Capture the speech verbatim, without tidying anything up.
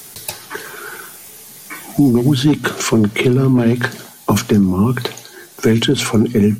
Musik von Killer Mike auf dem Markt, welches von L